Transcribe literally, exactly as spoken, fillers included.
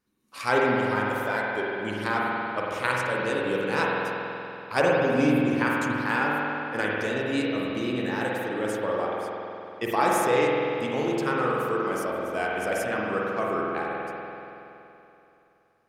hiding behind the fact that we have a past identity of an addict. I don't believe we have to have an identity of being an addict for the rest of our lives. If I say, the only time I refer to myself as that is I say I'm a recovered addict.